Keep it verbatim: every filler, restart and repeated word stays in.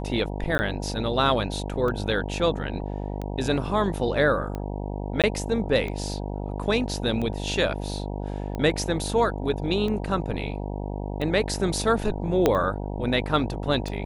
of parents and allowance towards their children is an harmful error, makes them base, acquaints them with shifts, makes them sort with mean company, and makes them surfeit more when they come to plenty.